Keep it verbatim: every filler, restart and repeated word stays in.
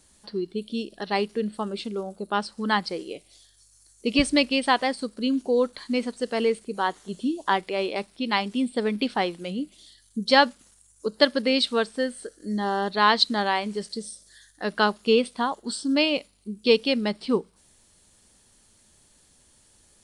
हुई थी कि राइट टू इन्फॉर्मेशन लोगों के पास होना चाहिए। देखिए इसमें केस आता है, सुप्रीम कोर्ट ने सबसे पहले इसकी बात की थी आरटीआई एक्ट की नाइनटीन सेवेंटी फाइव में ही, जब उत्तर प्रदेश वर्सेस राज नारायण जस्टिस का केस था। उसमें के के मैथ्यू